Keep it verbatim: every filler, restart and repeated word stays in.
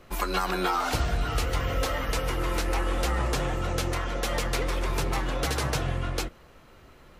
Phenomenon.